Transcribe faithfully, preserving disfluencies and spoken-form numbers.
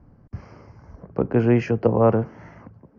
Покажи еще товары.